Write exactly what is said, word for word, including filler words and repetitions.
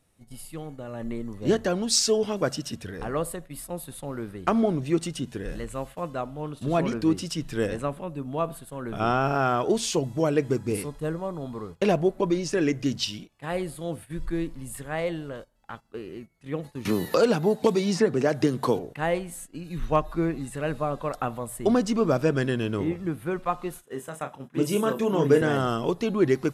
dans l'année nouvelle. Alors ces puissants se sont levés. Les enfants d'Ammon se sont levés. Les enfants de Moab se sont levés. Ah, ils sont tellement nombreux. Car ils ont vu que l'Israël triomphe toujours. Car ils voient que l'Israël va encore avancer. Et ils ne veulent pas que ça s'accomplisse.